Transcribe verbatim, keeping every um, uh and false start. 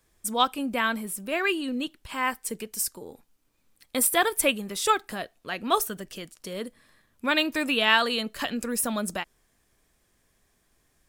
was walking down his very unique path to get to school. Instead of taking the shortcut, like most of the kids did, running through the alley and cutting through someone's back,